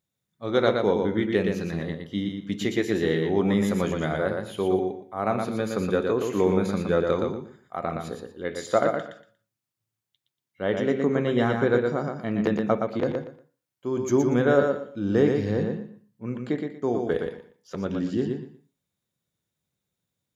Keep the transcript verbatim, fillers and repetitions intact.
अगर आपको अभी भी टेंशन है कि पीछे कैसे जाए, वो नहीं समझ में आ रहा है, सो आराम से मैं समझाता हूँ, स्लो में समझाता हूँ, आराम से। Let's start. राइट लेग को मैंने यहाँ पे रखा एंड देन अप किया, तो जो मेरा लेग है उनके टो पे समझ लीजिए